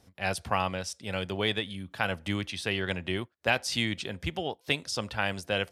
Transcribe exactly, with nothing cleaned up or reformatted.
as promised, you know, the way that you kind of do what you say you're going to do, that's huge. And people think sometimes that if